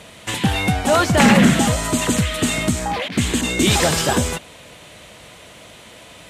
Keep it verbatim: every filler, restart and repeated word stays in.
どうしたい？いい感じだ。